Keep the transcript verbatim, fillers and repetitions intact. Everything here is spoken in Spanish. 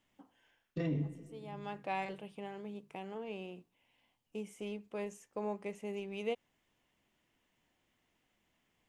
Así Sí, se llama acá el regional mexicano y, y sí, pues como que se divide